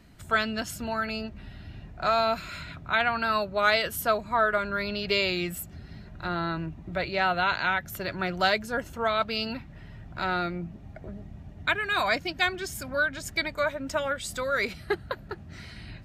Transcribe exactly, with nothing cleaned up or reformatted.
friend this morning. Uh, I don't know why it's so hard on rainy days. Um, but yeah, that accident, my legs are throbbing. Um, I don't know. I think I'm just, we're just going to go ahead and tell our story.